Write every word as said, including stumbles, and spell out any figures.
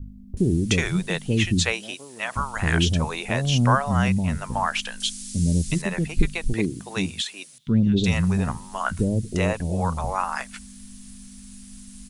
Two, that he should say he'd never rash till he had Starlight and the Marstons, and that if he could get picked police, he'd bring us in within a month, dead or alive.